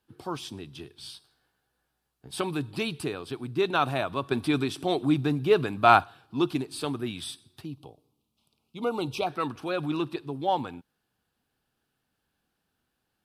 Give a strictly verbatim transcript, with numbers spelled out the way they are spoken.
personages. And some of the details that we did not have up until this point, we've been given by looking at some of these people. You remember in chapter number twelve, we looked at the woman.